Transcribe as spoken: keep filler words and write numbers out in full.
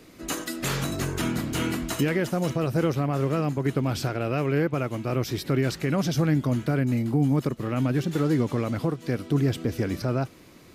Y aquí estamos para haceros la madrugada un poquito más agradable, para contaros historias que no se suelen contar en ningún otro programa. Yo siempre lo digo, con la mejor tertulia especializada